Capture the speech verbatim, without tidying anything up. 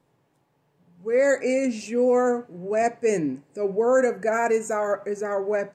Where is your weapon? The word of God is our is our weapon.